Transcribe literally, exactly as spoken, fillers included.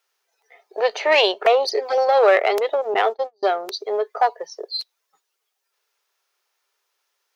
The tree grows in the lower and middle mountain zones in the Caucasus.